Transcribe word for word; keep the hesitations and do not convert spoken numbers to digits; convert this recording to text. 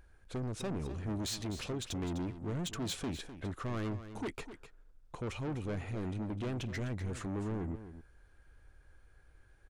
So Nathaniel, who was sitting close to Mimi, rose to his feet and crying, "Quick!" caught hold of her hand and began to drag her from the room.